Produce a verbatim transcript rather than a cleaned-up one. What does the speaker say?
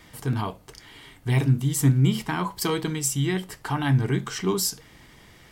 hat. Werden diese nicht auch pseudonymisiert, kann ein Rückschluss